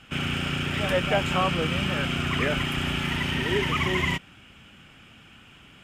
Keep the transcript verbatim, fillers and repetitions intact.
Yeah, that duck's hobbling in there. Yeah.